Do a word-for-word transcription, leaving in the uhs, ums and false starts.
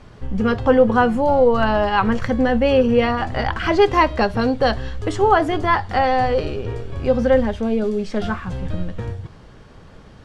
ديما تقول له برافو عملت خدمه باهيه حاجات هكا فهمت باش هو زاده يغزر لها شويه ويشجعها في خدمتها.